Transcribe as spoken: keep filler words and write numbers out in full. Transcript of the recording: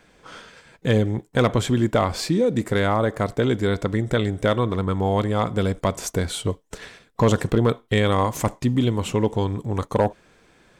E, è la possibilità sia di creare cartelle direttamente all'interno della memoria dell'iPad stesso, cosa che prima era fattibile ma solo con una Croc.